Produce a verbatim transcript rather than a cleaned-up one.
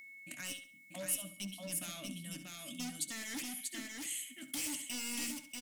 I also thinking also about, thinking you know, about, you know, future, future. and,